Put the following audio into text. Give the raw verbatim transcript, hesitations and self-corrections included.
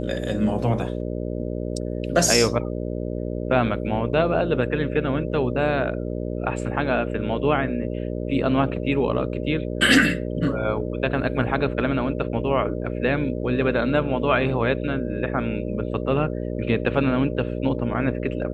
الموضوع ده ايوه بس. فاهم- فاهمك. ما هو ده بقى اللي بتكلم فيه انا وانت، وده احسن حاجه في الموضوع، ان في انواع كتير واراء كتير. و- وده كان اجمل حاجه في كلامنا وانت في موضوع الافلام، واللي بدأناه بموضوع ايه هواياتنا اللي احنا بنفضلها. يمكن اتفقنا انا وانت في نقطه معينه، فكره الافلام